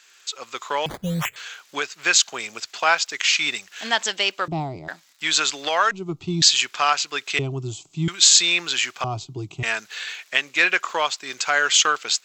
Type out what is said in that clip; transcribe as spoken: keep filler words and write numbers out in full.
of the crawl with visqueen, with plastic sheeting. And that's a vapor barrier. Use as large of a piece as you possibly can with as few seams as you possibly can and get it across the entire surface.